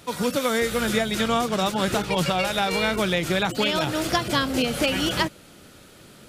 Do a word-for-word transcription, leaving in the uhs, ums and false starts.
Justo que hoy con el Día del Niño nos acordamos de estas cosas. Ahora la época de colegio, de la escuela. Leo, nunca cambie. Seguí